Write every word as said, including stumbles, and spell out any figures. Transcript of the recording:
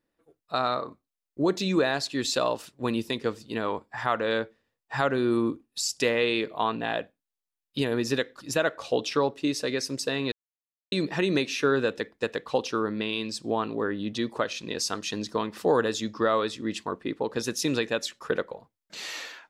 uh, what do you ask yourself when you think of, you know, how to how to stay on that? You know, is it a is that a cultural piece? I guess I'm saying. How do you, how do you make sure that the that the culture remains one where you do question the assumptions going forward as you grow, as you reach more people? Because it seems like that's critical.